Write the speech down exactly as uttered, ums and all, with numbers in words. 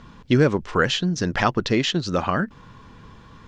You have oppressions and palpitations of the heart?